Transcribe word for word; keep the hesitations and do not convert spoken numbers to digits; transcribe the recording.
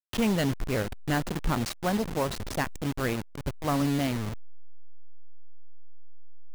King then appeared, mounted upon a splendid horse of Saxon breed, with a flowing mane.